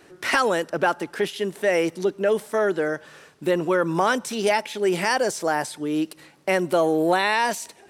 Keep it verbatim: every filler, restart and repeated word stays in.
repellent about the Christian faith, look no further than where Monty actually had us last week and the last